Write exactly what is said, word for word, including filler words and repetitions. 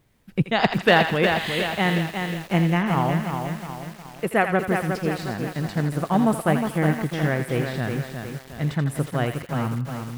Yeah, exactly. exactly. And, and, and now, and now it's that representation in terms of almost like caricaturization, in terms of like, um,